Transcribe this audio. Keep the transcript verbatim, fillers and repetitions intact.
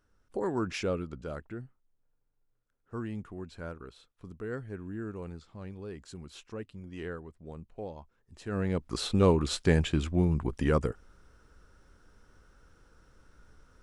"Forward!" shouted the doctor, hurrying towards Hatteras, for the bear had reared on his hind legs and was striking the air with one paw and tearing up the snow to stanch his wound with the other.